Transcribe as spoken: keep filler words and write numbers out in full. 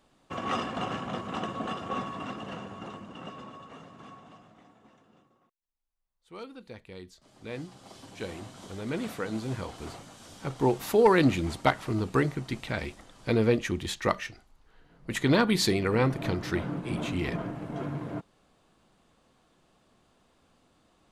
So over the decades, Len, Jane and their many friends and helpers have brought four engines back from the brink of decay and eventual destruction, which can now be seen around the country each year.